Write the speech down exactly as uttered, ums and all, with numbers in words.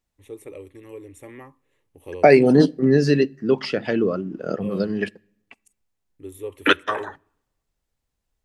مسلسل او اتنين هو اللي مسمع وخلاص. ايوه، نز- نزلت لوكشة حلوة رمضان اه اللي فات. بالظبط، فتلاقي